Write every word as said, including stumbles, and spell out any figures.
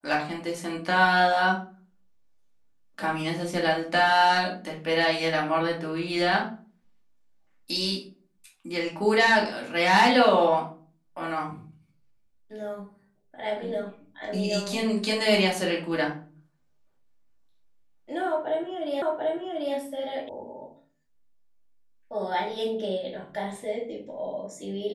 la gente sentada, caminas hacia el altar, te espera ahí el amor de tu vida. ¿Y, y el cura real o, o no? No, para mí no. Para mí ¿Y, y no. quién, quién debería ser el cura? No, para mí debería, no, para mí debería ser o, o alguien que nos case, tipo civil.